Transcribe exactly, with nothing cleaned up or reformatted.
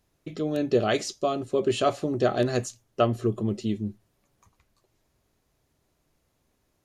Entwicklungen der Reichsbahn vor Beschaffung der Einheitsdampflokomotiven.